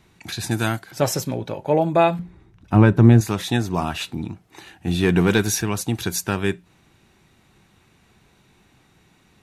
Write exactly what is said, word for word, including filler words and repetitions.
Přesně tak. Zase jsme u toho Colomba. Ale tam je vlastně zvláštní, že dovedete si vlastně představit